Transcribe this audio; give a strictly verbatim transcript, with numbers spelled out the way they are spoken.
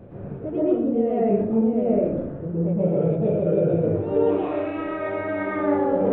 Nerd, nerd.